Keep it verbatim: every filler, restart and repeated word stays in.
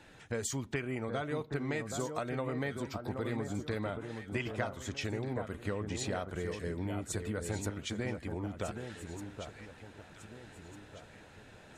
Eh, sul terreno, dalle otto e mezzo alle nove e mezzo ci occuperemo di un tema delicato, se ce n'è uno, perché oggi si apre eh, un'iniziativa senza precedenti voluta